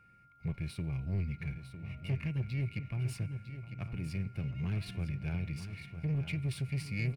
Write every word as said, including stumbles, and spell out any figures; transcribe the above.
Uma pessoa única, que a cada dia que passa apresenta mais qualidades e motivos suficientes